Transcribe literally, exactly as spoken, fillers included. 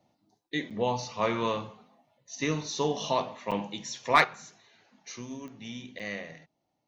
It was, however, still so hot from its flights through the air.